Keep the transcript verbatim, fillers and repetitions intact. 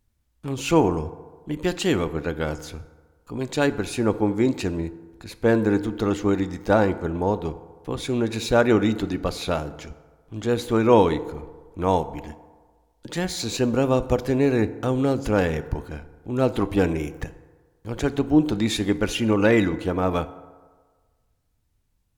Non solo, mi piaceva quel ragazzo. Cominciai persino a convincermi che spendere tutta la sua eredità in quel modo fosse un necessario rito di passaggio, un gesto eroico, nobile. Jess sembrava appartenere a un'altra epoca, un altro pianeta. A un certo punto disse che persino lei lo chiamava